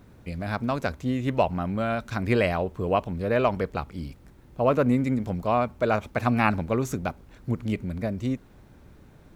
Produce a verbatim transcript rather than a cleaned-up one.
เห็นไหมครับนอกจากที่ที่บอกมาเมื่อครั้งที่แล้วเผื่อว่าผมจะได้ลองไปปรับอีกเพราะว่าตอนนี้จริงๆผมก็เวลาไปทำงานผมก็รู้สึกแบบหงุดหงิดเหมือนกันที่